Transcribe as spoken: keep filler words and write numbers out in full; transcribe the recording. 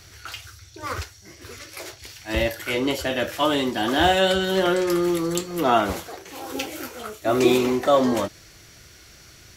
Akhirnya saya dapat tanah. Kami kau mau